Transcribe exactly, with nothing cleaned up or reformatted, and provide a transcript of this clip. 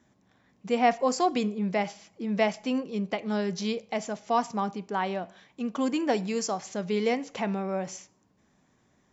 they have also been invest investing in technology as a force multiplier including the use of surveillance cameras